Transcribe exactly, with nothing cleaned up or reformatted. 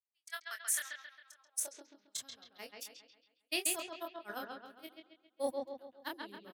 ନିଜ ପରିଶ୍ରମ ଗଛ ଲଗାଇଛି ସେ ସବୁର ଫଳ ଧୀରେ ଧୀରେ ବହୁତ ଟଙ୍କା ମିଳିବ।